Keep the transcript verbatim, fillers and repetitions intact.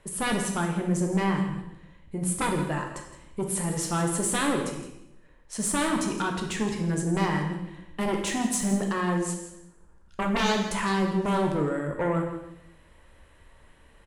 satisfy him as a man. Instead of that, it satisfies society. Society ought to treat him as a man, and it treats him as a ragtag laborer or